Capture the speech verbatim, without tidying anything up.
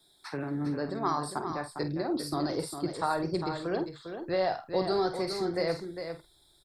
Fırınında değil mi Alsancak'ta biliyor musun? Ona eski tarihi bir fırın ve odun ateşinde yap